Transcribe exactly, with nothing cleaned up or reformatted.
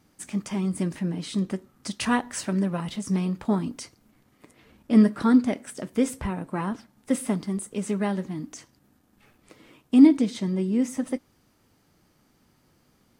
It contains information that detracts from the writer's main point. In the context of this paragraph, the sentence is irrelevant. In addition, the use of the